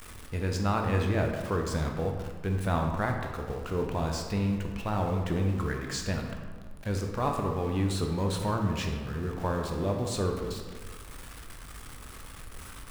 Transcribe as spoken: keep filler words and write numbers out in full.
It has not as yet, for example, been found practicable to apply steam to plowing to any great extent, as the profitable use of most farm machinery requires a level surface